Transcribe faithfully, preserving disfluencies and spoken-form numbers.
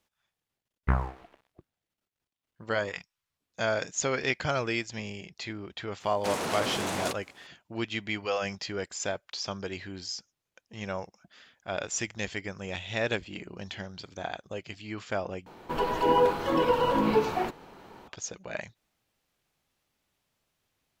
Right. Uh, so it kind of leads me to to a follow-up question that like, would you be willing to accept somebody who's, you know, uh, significantly ahead of you in terms of that? Like if you felt like opposite way.